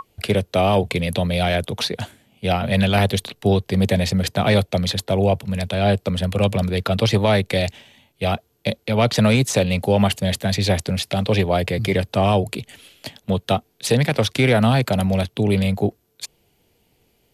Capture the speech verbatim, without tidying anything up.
kirjoittaa auki niitä omia ajatuksia. Ja ennen lähetystä puhuttiin, miten esimerkiksi tämä ajoittamisesta luopuminen tai ajoittamisen problematiikka on tosi vaikea. Ja, ja vaikka sen on itse niin kuin omasta mielestään sisäistynyt, sitä on tosi vaikea kirjoittaa auki. Mutta se, mikä tuossa kirjan aikana mulle tuli niin kuin